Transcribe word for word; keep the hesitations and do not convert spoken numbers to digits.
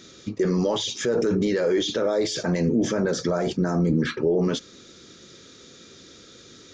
liegt im Mostviertel Niederösterreichs an den Ufern des gleichnamigen Stromes.